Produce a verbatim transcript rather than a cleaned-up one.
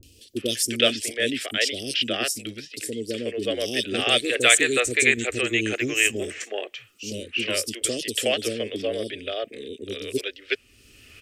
Du darfst, du darfst nicht mehr die Vereinigten Staaten, du bist nicht von Osama Bin Laden. Ja, das gerät halt so in die Kategorie Rufmord. Ja, du bist die Torte von Osama Bin Laden oder die Witwe.